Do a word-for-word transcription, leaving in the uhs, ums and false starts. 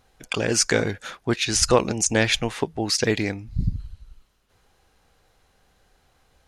Glasgow, which is Scotland's national football stadium.